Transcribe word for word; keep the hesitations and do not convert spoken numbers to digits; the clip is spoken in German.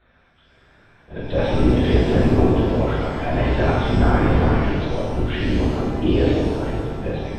Das ist jetzt ein guter Vorschlag, ein echter Arsenal-Verhandlungsordnung schien uns am ehesten ein.